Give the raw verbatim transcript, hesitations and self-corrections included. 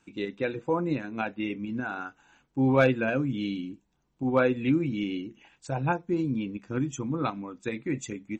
ke California ngade mina puwai lau yi puwai liu yi sa la pe yin khari chom lang mo zai kyo che gyu